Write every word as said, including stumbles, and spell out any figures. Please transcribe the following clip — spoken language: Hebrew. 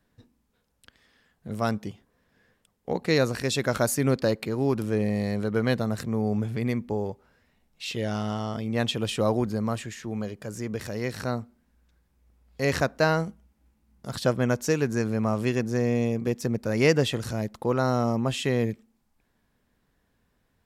הבנתי. אוקיי, אז אחרי שככה עשינו את ההיכרות, ו... ובאמת אנחנו מבינים פה שהעניין של השוערות זה משהו שהוא מרכזי בחייך, איך אתה עכשיו מנצל את זה ומעביר את זה, בעצם את הידע שלך, את כל ה... מה ש...